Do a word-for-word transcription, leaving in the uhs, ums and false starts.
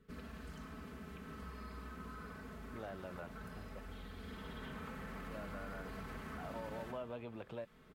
لا لا لا لا لا لا والله بجيب لك لا